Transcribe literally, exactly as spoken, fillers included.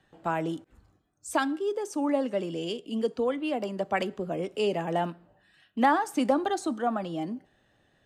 பாளி. சங்கீத சூழல்களிலே இங்கு தோல்வியடைந்த படைப்புகள் ஏராளம். ந. சிதம்பர சுப்பிரமணியன்